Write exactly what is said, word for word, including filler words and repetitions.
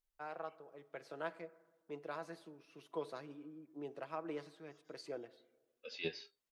cada rato el personaje mientras hace sus, sus cosas y, y mientras habla y hace sus expresiones. Así es.